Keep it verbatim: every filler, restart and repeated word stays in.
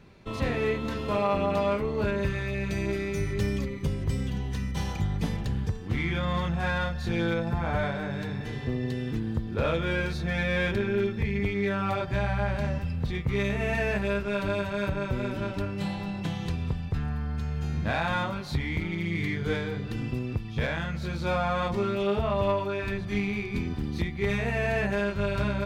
Take me far away. We don't have to hide. Love is here to be our guide together. Now it's even. Chances are we'll always be together.